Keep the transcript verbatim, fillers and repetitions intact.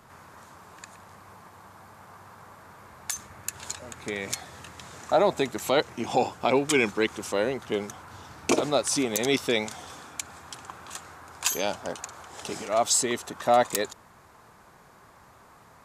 Okay. I don't think the fire... Oh, I hope we didn't break the firing pin. I'm not seeing anything. Yeah, I take it off safe to cock it.